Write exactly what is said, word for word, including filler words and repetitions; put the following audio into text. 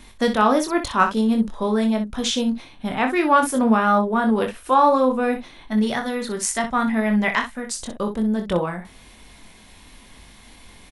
The dollies were talking and pulling and pushing, and every once in a while one would fall over and the others would step on her in their efforts to open the door.